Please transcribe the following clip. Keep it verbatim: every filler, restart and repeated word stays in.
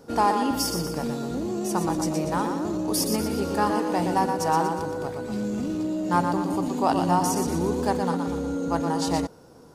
तारीफ सुनकर समझ लेना उसने फेंका है पहला जाल तुम पर। ना तुम खुद को अल्लाह से दूर करना वरना शैतान